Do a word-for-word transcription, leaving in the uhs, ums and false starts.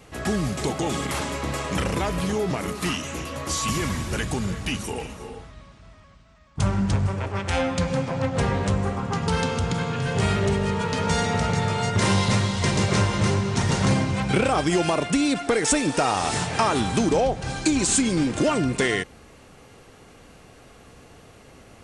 punto com. Radio Martí, siempre contigo. Radio Martí presenta Al Duro y Sin Guante.